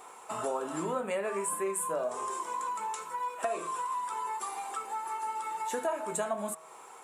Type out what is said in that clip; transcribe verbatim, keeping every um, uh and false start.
Boludo, mira lo que es eso. Hey, yo estaba escuchando música.